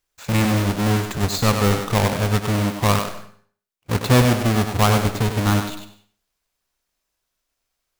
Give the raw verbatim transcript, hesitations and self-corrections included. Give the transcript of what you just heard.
the family would move to a suburb called Evergreen Park, where Ted would be required to take an I Q